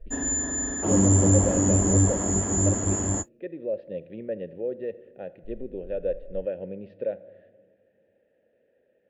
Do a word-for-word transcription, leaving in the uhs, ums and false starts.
Kedy vlastne k výmene dôjde a kde budú hľadať nového ministra?